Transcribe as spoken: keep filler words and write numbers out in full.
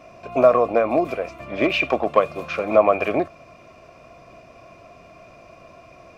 Народная мудрость. Вещи покупать лучше на мандревных